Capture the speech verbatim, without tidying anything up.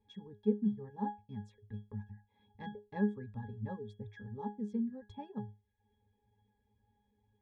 "You would give me your luck," answered Big Brother, "and everybody knows that your luck is in your tail."